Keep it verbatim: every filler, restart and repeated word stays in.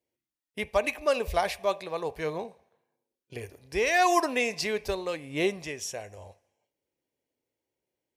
ఈ పనికిమాలిన ఫ్లాష్ బ్యాక్ల వల్ల ఉపయోగం లేదు. దేవుడు నీ జీవితంలో ఏం చేశాడో,